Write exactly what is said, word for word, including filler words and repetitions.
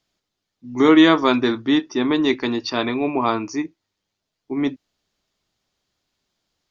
Gloria Vanderbilt yamenyekanye cyane nk'umuhanzi w'imideli.